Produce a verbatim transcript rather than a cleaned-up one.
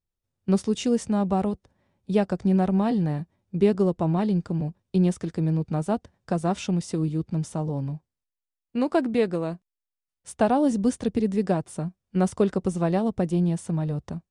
Но случилось наоборот, я как ненормальная бегала по маленькому и несколько минут назад казавшемуся уютным салону. Ну как бегала? Старалась быстро передвигаться, насколько позволяло падение самолета.